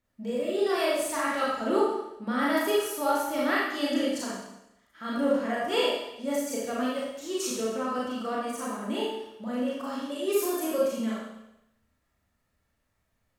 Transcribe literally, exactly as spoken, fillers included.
धेरै नयाँ स्टार्टअपहरू मानसिक स्वास्थ्यमा केन्द्रित छन्! हाम्रो भारतले यस क्षेत्रमा यति छिटो प्रगति गर्नेछ भन्ने मैले कहिल्यै सोचेको थिइनँ।